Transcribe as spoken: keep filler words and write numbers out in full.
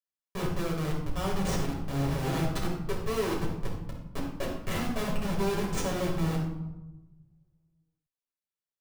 economic policy to the board. How about you vote inside